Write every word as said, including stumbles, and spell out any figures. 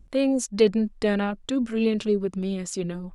Things didn't turn out too brilliantly with me, as you know.